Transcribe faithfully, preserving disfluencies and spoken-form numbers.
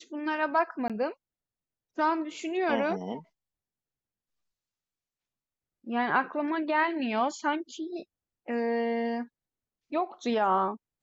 hiç bunlara bakmadım. Şu an Hı düşünüyorum. hı. Yani aklıma gelmiyor. Sanki eee, yoktu ya.